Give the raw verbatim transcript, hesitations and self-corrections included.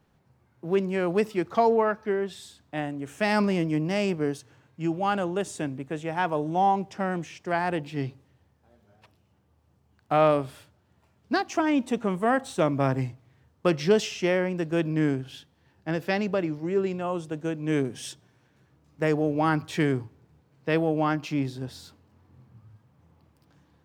when you're with your coworkers and your family and your neighbors, you want to listen because you have a long-term strategy of not trying to convert somebody, but just sharing the good news. And if anybody really knows the good news, they will want to. They will want Jesus.